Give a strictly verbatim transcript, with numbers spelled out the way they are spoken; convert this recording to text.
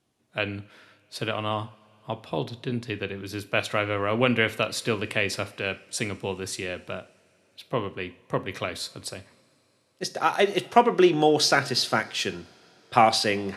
and said it on our, our pod, didn't he, that it was his best drive ever. I wonder if that's still the case after Singapore this year, but it's probably probably close, I'd say. It's, it's probably more satisfaction passing